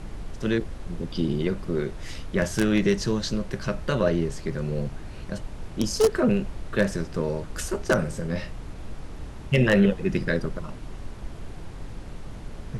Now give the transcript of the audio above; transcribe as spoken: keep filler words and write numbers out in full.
それの時よく安売りで調子乗って買ったはいいですけども、いっしゅうかんくらいすると腐っちゃうんですよね。変な匂いが出てきたりとか。